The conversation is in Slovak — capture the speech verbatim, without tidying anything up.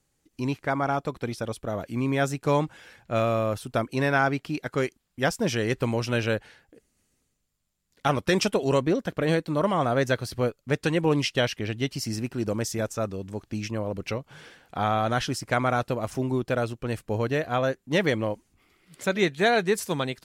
iných kamarátov, ktorí sa rozpráva iným jazykom, uh, sú tam iné návyky. Ako je, jasné, že je to možné, že áno, ten, čo to urobil, tak pre neho je to normálna vec, ako si povedal, veď to nebolo nič ťažké, že deti si zvykli do mesiaca, do dvoch týždňov alebo čo a našli si kamarátov a fungujú teraz úplne v pohode, ale neviem, no. Celé detstvo má niekto